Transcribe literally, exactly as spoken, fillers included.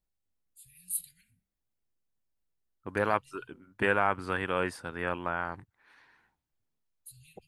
وبيلعب ز... بيلعب ظهير ايسر، يلا يا عم.